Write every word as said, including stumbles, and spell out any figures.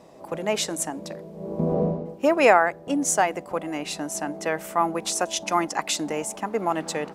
Coordination Center. Here we are inside the Coordination Center, from which such joint action days can be monitored